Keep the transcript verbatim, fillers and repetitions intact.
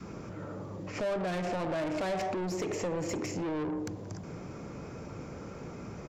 four nine four nine five two six seven six zero.